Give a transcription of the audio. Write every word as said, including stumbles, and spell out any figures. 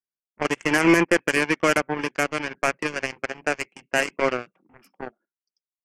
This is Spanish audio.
Originalmente el periódico era publicado en el patio de la imprenta de Kitai-Gorod, Moscú.